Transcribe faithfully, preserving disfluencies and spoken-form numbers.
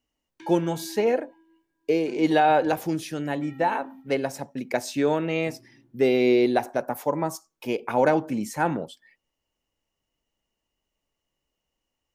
conocer eh, la, la funcionalidad de las aplicaciones, de las plataformas que ahora utilizamos.